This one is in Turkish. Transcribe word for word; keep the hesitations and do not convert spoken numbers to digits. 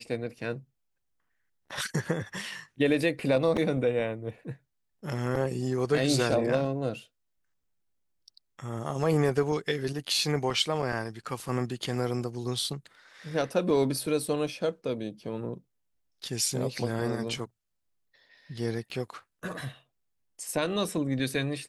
işlenirken. Gelecek planı o yönde yani. Aa, iyi, o da Ya güzel inşallah ya. olur. Aa, ama yine de bu evlilik işini boşlama yani. Bir kafanın bir kenarında bulunsun. Ya tabii o bir süre sonra şart tabii ki onu şey Kesinlikle, yapmak aynen, lazım. çok gerek yok. Sen nasıl gidiyor senin iş?